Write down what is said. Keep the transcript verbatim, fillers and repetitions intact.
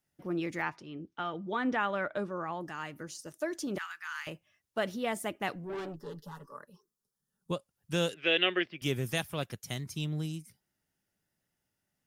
when you're drafting a one dollar overall guy versus a thirteen dollar guy, but he has like that one good category. Well, the, the numbers you give, is that for like a ten team league?